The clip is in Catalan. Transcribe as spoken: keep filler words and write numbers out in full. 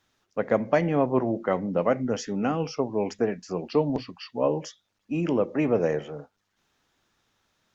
La campanya va provocar un debat nacional sobre els drets dels homosexuals i la privadesa.